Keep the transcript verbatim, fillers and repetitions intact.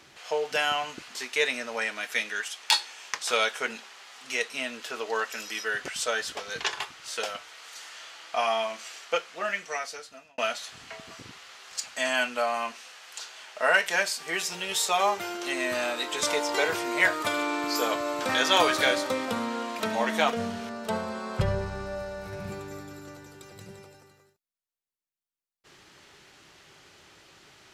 hold down to getting in the way of my fingers, so I couldn't get into the work and be very precise with it. So, um, but learning process nonetheless. And um, alright guys, here's the new saw, and it just gets better from here. So, as always guys, more to come.